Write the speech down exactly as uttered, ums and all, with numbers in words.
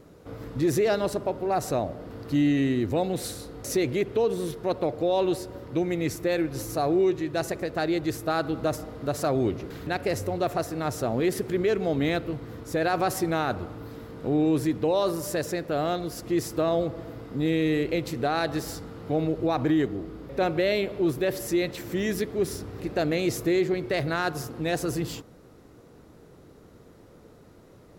Dizer à nossa população que vamos seguir todos os protocolos do Ministério de Saúde e da Secretaria de Estado da, da Saúde. Na questão da vacinação, esse primeiro momento será vacinado os idosos de sessenta anos que estão em entidades como o abrigo. Também os deficientes físicos que também estejam internados nessas instituições.